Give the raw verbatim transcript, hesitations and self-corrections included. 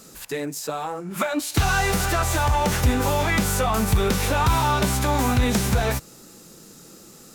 den Zahn. Wenn streift das auf den Horizont, wird klar, dass du nicht weg